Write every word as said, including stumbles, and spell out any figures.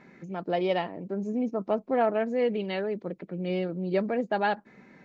misma playera. Entonces mis papás por ahorrarse dinero y porque pues mi, mi jumper estaba